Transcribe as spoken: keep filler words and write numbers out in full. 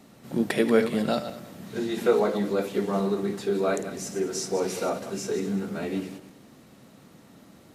we'll keep working at that. Have you felt like you've left your run a little bit too late? It's a bit of a slow start to the season that maybe